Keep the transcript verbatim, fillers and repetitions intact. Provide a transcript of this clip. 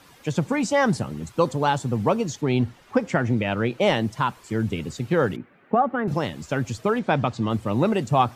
Just a free Samsung that's built to last with a rugged screen, quick charging battery, and top-tier data security. Qualifying plans start at just thirty-five bucks a month for unlimited talk,